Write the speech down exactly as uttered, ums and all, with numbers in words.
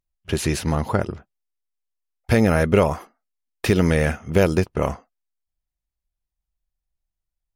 precis som han själv. Pengarna är bra, till och med väldigt bra.